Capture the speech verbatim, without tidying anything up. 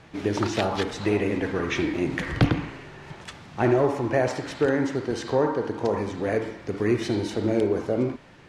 Business Objects Data Integration, Incorporated. I know from past experience with this court that the court has read the briefs and is familiar with them.